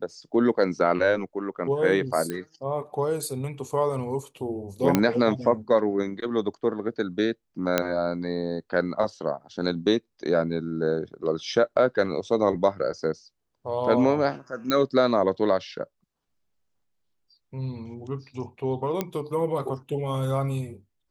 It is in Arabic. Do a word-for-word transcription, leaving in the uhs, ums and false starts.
بس كله كان زعلان وكله كان خايف كويس. عليه. اه كويس ان انتوا فعلا وقفتوا في وإن ظهره إحنا يعني. نفكر ونجيب له دكتور لغاية البيت، ما يعني كان أسرع عشان البيت يعني ال- الشقة كان قصادها البحر أساسا. فالمهم اه. إحنا خدناه وطلعنا على طول على الشقة. امم وجبت دكتور برضه انتوا لما بقى كنتوا ما يعني